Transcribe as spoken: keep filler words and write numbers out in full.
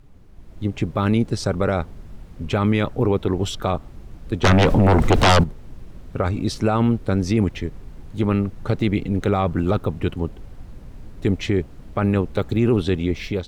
یِم چھِ بانی تہٕ سربراہ جامعہ عروۃ الوثقا تہٕ جامعہ ام الکتاب راہ اسلام تنظیمہٕ چھِ یِمن خطیب انقلاب لقب دیُتمُت تِم چھِ پننیو تقریرو ذریعہ شیعہ